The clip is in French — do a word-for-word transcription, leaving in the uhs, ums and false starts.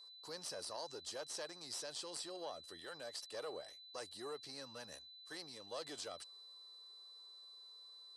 Quince has all the jet-setting essentials you'll want for your next getaway, like European linen, premium luggage options.